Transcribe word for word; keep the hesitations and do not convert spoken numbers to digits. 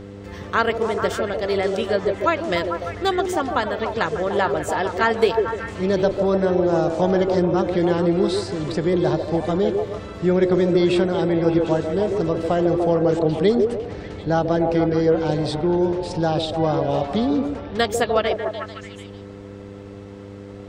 Ang rekomendasyon ng kanilang legal department na magsampa ng reklamo laban sa alkalde. Inadapt po ng uh, Comelec and Bank, unanimous, ibig sabihin lahat po kami, yung recommendation ng aming law department na mag-file ng formal complaint laban kay Mayor Alice Go slash Guawaping. Nagsagawa na